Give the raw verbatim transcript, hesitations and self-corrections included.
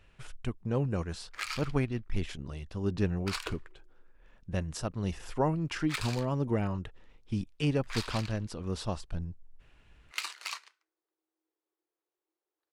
took no notice, but waited patiently till the dinner was cooked. Then suddenly throwing Treecomber on the ground, he ate up the contents of the saucepan.